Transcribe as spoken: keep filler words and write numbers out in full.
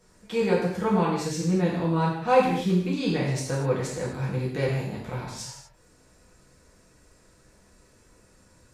Kirjoitat romaanissasi nimenomaan Heydrichin viimeisestä vuodesta, jonka hän eli perheineen Prahassa.